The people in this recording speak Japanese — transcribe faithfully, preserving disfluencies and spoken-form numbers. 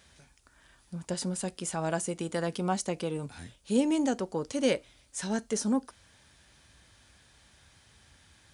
私もさっき触らせていただきましたけれども、はい、平面だとこう手で触ってその